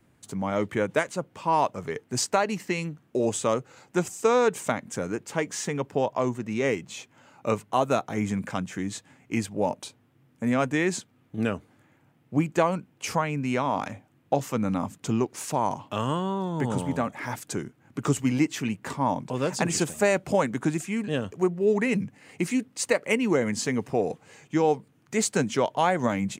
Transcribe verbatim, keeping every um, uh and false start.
to myopia. That's a part of it. The study thing also. The third factor that takes Singapore over the edge of other Asian countries is what? Any ideas? No. We don't train the eye often enough to look far. Oh. Because we don't have to. Because we literally can't. Oh, that's and it's a fair point, because if you, yeah. we're walled in. If you step anywhere in Singapore, your distance, your eye range